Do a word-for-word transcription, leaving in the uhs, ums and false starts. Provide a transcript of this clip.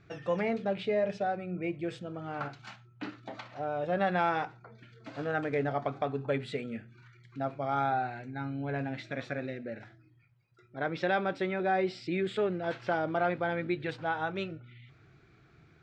Nag-comment, nag-share sa aming videos ng mga uh, sana na ano namin kayo, nakapagpa-good vibes sa inyo. Napaka nang wala ng stress reliever. Maraming salamat sa inyo guys. See you soon at sa marami pa namin videos na aming